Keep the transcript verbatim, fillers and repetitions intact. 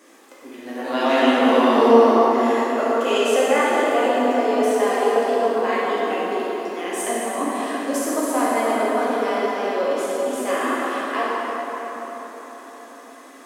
Oo. Okey. So, dahil galing kayo sa iba't ibang panig ng Pilipinas ano, gusto ko sana na magpakilala kayo isa't isa at